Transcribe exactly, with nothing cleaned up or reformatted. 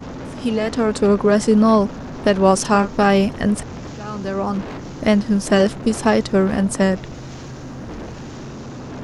He led her to a grassy knoll that was hard by, and sat down thereon, and himself beside her, and said,